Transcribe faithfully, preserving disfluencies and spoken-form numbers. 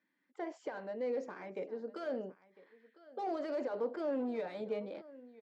在想的那个啥一点，就是更动物这个角度更远一点点。